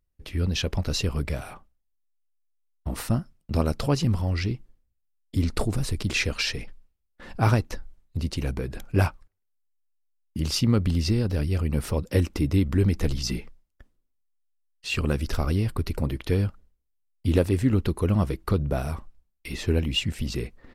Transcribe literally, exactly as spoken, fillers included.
n'échappant à ses regards. Enfin, dans la troisième rangée, il trouva ce qu'il cherchait. « Arrête !» dit-il à Bud. « Là !» Ils s'immobilisèrent derrière une Ford L T D bleu métallisé. Sur la vitre arrière, côté conducteur, il avait vu l'autocollant avec code barre, et cela lui suffisait.